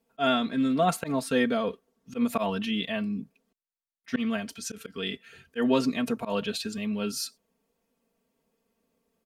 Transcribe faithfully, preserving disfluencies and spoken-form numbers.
Um, and the last thing I'll say about the mythology and Dreamland specifically, there was an anthropologist. His name was